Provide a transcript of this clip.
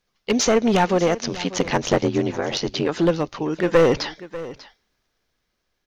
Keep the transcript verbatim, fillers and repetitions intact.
Im selben Jahr wurde er zum Vizekanzler der University of Liverpool gewählt.